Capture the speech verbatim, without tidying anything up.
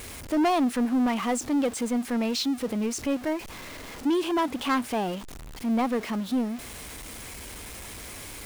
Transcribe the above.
The man from whom my husband gets his information for the newspaper. Meet him at the cafe, and never come here.